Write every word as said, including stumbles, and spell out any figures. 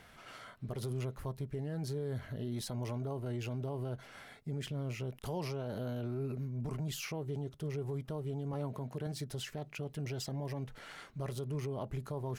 bardzo duże kwoty pieniędzy i samorządowe, i rządowe. I myślę, że to, że burmistrzowie, niektórzy wójtowie nie mają konkurencji, to świadczy o tym, że samorząd bardzo dużo aplikował